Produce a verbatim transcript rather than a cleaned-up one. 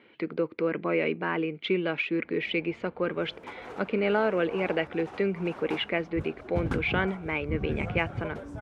Dr. Bajai Bálint csillasürgősségi szakorvost, akinél arról érdeklődtünk, mikor is kezdődik pontosan, mely növények játszanak.